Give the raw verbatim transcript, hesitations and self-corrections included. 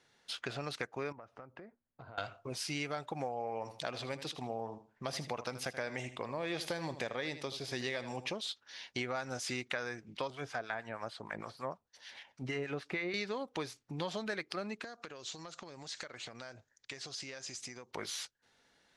que son los que acuden bastante, Ajá. pues sí van como a los eventos como más importantes acá de México, ¿no? Ellos están en Monterrey, entonces se llegan muchos y van así cada dos veces al año más o menos, ¿no? De los que he ido, pues no son de electrónica, pero son más como de música regional, que eso sí he asistido pues